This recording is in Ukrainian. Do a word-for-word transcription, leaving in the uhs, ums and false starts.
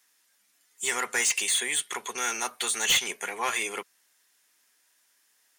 Європейський Союз пропонує надто значні переваги європейським